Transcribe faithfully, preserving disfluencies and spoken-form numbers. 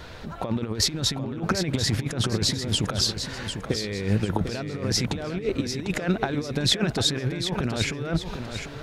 Cuando los vecinos se involucran y clasifican sus residuos en su casa, eh, recuperando lo reciclable y dedican algo de atención a estos seres vivos que nos ayudan